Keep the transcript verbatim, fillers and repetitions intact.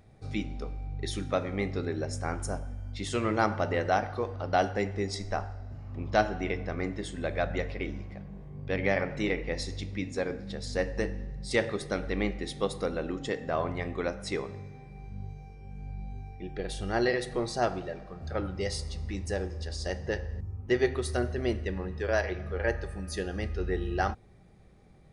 fitto, e sul pavimento della stanza ci sono lampade ad arco ad alta intensità, puntate direttamente sulla gabbia acrilica, per garantire che S C P zero diciassette sia costantemente esposto alla luce da ogni angolazione. Il personale responsabile al controllo di S C P zero diciassette deve costantemente monitorare il corretto funzionamento delle lampade